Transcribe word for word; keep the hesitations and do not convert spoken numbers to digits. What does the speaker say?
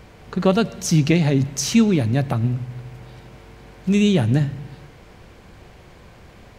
佢覺得自己係超人一等。呢啲人呢，